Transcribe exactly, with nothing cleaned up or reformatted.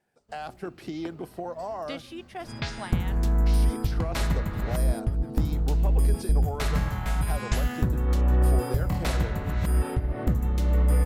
After P and before R. Does she trust the plan? She trusts the plan. The Republicans in Oregon have elected for their candidate